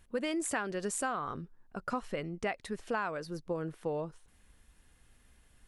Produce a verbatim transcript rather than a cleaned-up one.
Within sounded a psalm. A coffin decked with flowers was borne forth.